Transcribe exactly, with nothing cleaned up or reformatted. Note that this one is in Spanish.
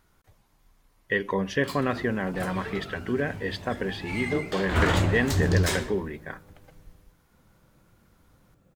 El Consejo Nacional de la Magistratura está presidido por el Presidente de la República.